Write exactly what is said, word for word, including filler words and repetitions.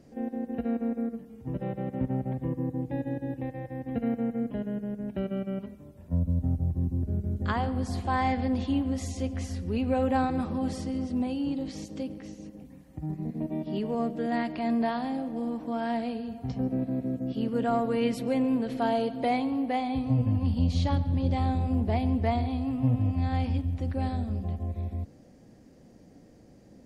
I was five and he was six. We rode on horses made of sticks. He wore black and I wore white. He would always win the fight. Bang, bang, he shot me down. Bang, bang, I hit the ground.